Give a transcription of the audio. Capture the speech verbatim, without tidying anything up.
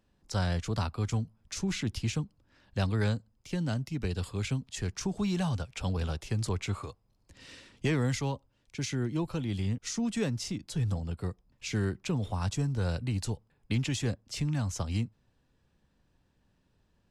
在主打歌中出世提升，两个人天南地北的和声却出乎意料地成为了天作之合。也有人说，这是尤克里里书卷气最浓的歌，是郑华娟的力作，林志炫清亮嗓音。